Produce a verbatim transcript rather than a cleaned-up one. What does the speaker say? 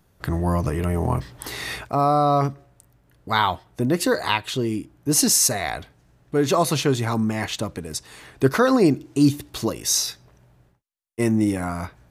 world that you don't even want. Uh, wow. The Knicks are actually, this is sad, but it also shows you how mashed up it is. They're currently in eighth place in the, uh,